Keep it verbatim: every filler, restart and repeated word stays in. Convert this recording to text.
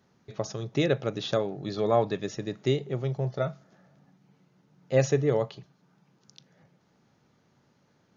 equação inteira para deixar o, isolar o D V C dt, eu vou encontrar essa E D O aqui.